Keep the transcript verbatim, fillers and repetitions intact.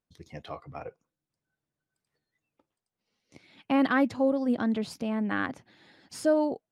we can't talk about it. And I totally understand that. So